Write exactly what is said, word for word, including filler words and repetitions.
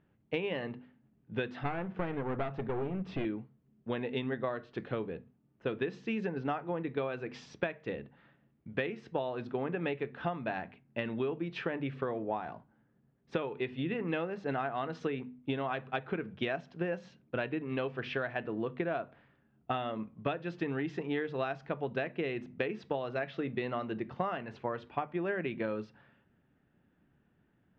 and the time frame that we're about to go into when in regards to COVID. So this season is not going to go as expected. Baseball is going to make a comeback and will be trendy for a while. So if you didn't know this, and I honestly, you know, I, I could have guessed this, but I didn't know for sure. I had to look it up. Um, but just in recent years, the last couple decades, baseball has actually been on the decline as far as popularity goes.